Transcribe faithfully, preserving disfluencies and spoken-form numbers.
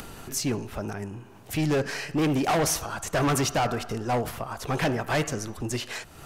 Beziehungen verneinen. Viele nehmen die Ausfahrt, da man sich dadurch den Lauf wahrt. Man kann ja weitersuchen, sich